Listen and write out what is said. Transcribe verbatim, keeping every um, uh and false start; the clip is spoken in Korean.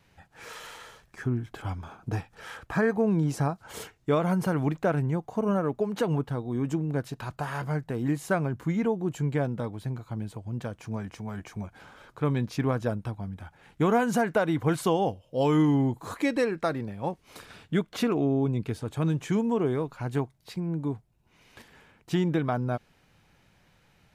귤 드라마. 네. 팔공이사 열한 살 우리 딸은요, 코로나로 꼼짝 못하고 요즘같이 답답할 때 일상을 브이로그 중계한다고 생각하면서 혼자 중얼중얼중얼 그러면 지루하지 않다고 합니다. 열한 살 딸이 벌써 어유 크게 될 딸이네요. 육칠오오 님께서 저는 줌으로요 가족, 친구, 지인들 만나